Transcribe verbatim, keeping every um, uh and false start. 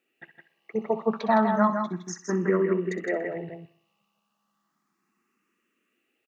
People who carry objects from building to building.